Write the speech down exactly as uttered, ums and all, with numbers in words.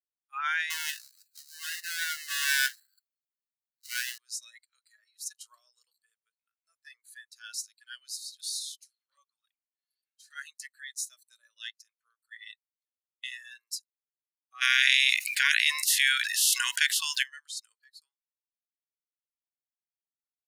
I right around there, I was like, okay, I used to draw a little bit, but nothing fantastic, and I was just struggling, trying to create stuff that I liked in Procreate, and I got into Snowpixel. Do you remember Snowpixel?